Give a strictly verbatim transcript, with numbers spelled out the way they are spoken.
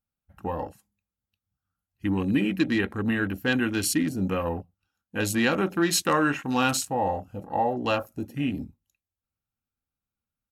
twelve. He will need to be a premier defender this season, though, as the other three starters from last fall have all left the team.